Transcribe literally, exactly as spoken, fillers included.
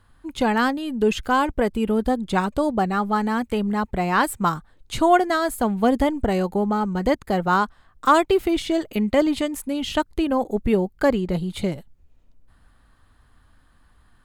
ચણાની દુષ્કાળ પ્રતિરોધક જાતો બનાવવાના તેમના પ્રયાસમાં છોડના સંવર્ધન પ્રયોગોમાં મદદ કરવા આર્ટિફિશિયલ ઇન્ટેલિજન્સની શક્તિનો ઉપયોગ કરી રહી છે.